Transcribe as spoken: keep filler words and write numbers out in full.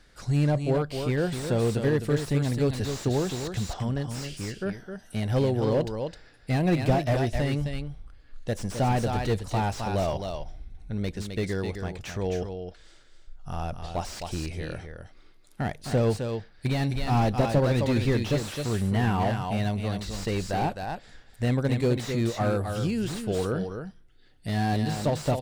cleanup work here. So the very first thing, I'm going to go to source components here and hello world, and I'm going to gut everything that's inside of the div class hello. I'm going to make this bigger with my control uh, plus key here. All right, so, so again, uh, that's all we're going to do here just for now, and I'm going to save that. Then we're going to go to our views folder, and this is all stuff